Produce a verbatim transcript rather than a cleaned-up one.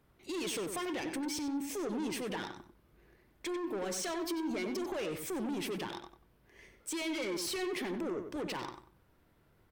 艺术发展中心副秘书长，中国萧军研究会副秘书长，兼任宣传部部长。